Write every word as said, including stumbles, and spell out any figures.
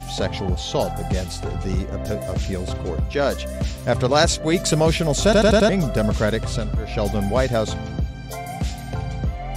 sexual assault against the appeals court judge. After last week's emotional sentencing, Democratic Senator Sheldon Whitehouse